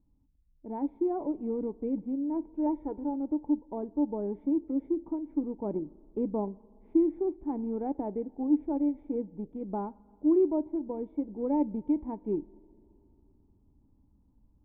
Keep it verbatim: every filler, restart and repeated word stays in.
Russia ও ইউরোপে জিমন্যাস্টরা সাধারণত খুব অল্প বয়সেই প্রশিক্ষণ শুরু করে এবং শীর্ষস্থানীয়রা তাদের কৈশোরের শেষ দিকে বা কুড়ি বছর বয়সের গোড়ার দিকে থাকে।